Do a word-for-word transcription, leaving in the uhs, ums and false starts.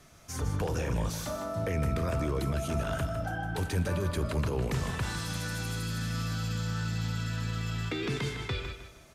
Podemos, en Radio Imagina, ochenta y ocho punto uno.